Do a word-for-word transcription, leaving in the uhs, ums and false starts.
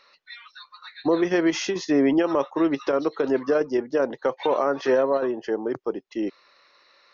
Mu bihe bishize ibinyamakuru bitandukanye byagiye byandika ko Ange yaba yarinjiye muri politiki.